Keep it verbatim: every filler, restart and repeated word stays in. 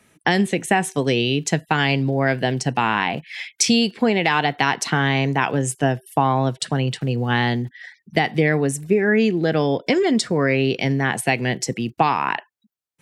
unsuccessfully to find more of them to buy. Teague pointed out at that time, that was the fall of twenty twenty-one, that there was very little inventory in that segment to be bought.